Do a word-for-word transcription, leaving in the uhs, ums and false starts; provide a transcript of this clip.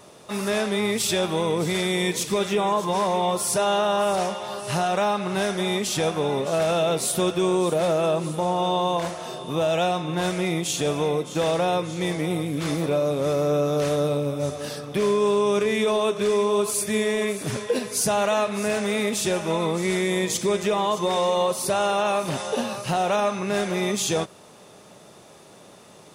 نمیشه و هیچ کجا واسم حرم نمیشه و از تو دورم ما ورم نمیشه و دارم میمیرم دوری و دوستی سرم نمیشه و هیچ کجا واسم حرم نمیشه